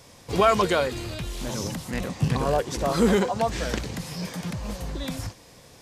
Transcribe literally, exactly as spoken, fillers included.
Where am I going? Middle, middle, middle. Oh, I like your style. I'm on there.